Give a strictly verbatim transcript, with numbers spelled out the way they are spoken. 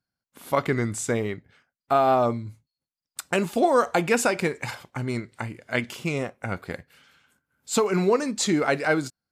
fucking insane. Um, and four, I guess I can, I mean, I, I can't, okay. So in one and two, I, I was